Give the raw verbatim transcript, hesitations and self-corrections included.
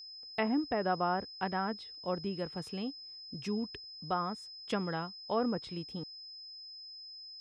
اہم پیداوار اناج اور دیگر فصلیں، جوٹ، بانس، چمڑا اور مچھلی تھیں۔